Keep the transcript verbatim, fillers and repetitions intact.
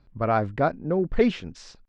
but I've got no patience.